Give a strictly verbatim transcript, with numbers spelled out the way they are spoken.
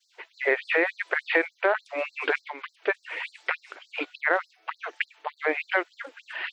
Ese presenta un resumen de la tipo de